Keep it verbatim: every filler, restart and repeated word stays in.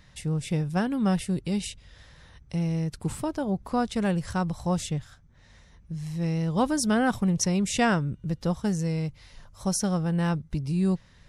שהוא שהבנו משהו, יש אה, תקופות ארוכות של הליכה בחושך. ורוב הזמן אנחנו נמצאים שם, בתוך איזה חוסר הבנה בדיוק